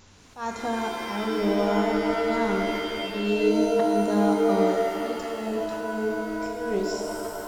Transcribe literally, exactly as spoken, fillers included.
But everyone young, being and a little too curious.